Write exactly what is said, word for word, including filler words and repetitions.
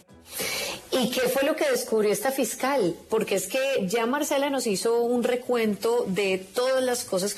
¿Y qué fue lo que descubrió esta fiscal? Porque es que ya Marcela nos hizo un recuento de todas las cosas